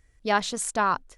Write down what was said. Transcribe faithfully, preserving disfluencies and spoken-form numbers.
Yasha stopped.